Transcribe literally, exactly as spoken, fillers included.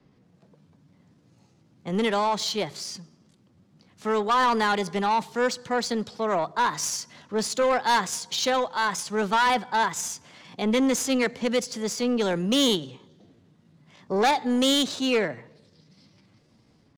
And then it all shifts. For a while now, it has been all first person plural, us. Restore us, show us, revive us. And then the singer pivots to the singular, me. Let me hear.